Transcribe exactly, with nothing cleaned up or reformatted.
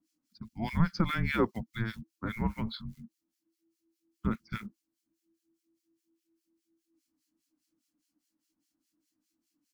Nonveg चलाएँगे आप अपने एनुअल फंक्शन में? अच्छा।